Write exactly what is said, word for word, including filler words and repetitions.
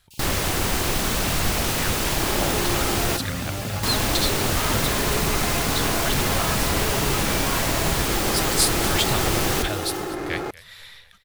It's the first time I've ever pedal stuff, okay?